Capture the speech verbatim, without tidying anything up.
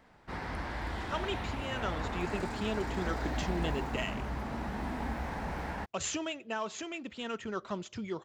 How many pianos do you think a piano tuner could tune in a day? Assuming now, assuming the piano tuner comes to your